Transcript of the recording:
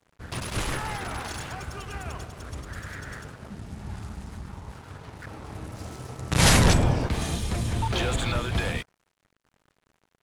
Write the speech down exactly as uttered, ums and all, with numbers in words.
Just another day.